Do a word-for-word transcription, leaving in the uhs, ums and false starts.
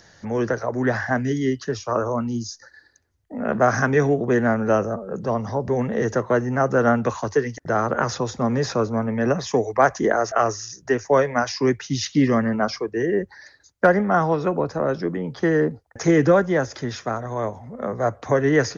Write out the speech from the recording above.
مورد قبول همه کشورها نیست و همه حقوق بین‌الملل‌ها به اون اعتقادی ندارن، به خاطر اینکه در اساسنامه سازمان ملل صحبتی از از دفاع مشروع پیشگیرانه نشده. در این مواضع با توجه به اینکه تعدادی از کشورها و پاره‌ای از